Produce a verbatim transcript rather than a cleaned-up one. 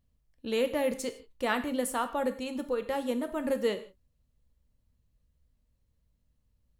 Late ஆயிடுச்சு. கேண்டீன்ல சாப்பாடு தீந்து போயிட்டா என்ன பண்றது?